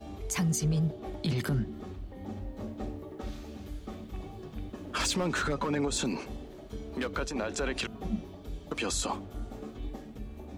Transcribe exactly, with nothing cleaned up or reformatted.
장지민 일금. 하지만 그가 꺼낸 것은 몇 가지 날짜를 기록이었어.